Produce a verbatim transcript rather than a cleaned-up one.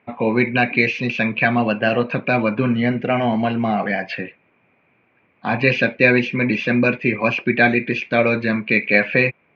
કોવિડના કેસની સંખ્યામાં વધારો થતાં વધુ નિયંત્રણો અમલમાં આવ્યા છે. આજે સત્યાવીસમી ડિસેમ્બરથી હોસ્પિટાલિટી સ્થળો જેમ કે કેફે,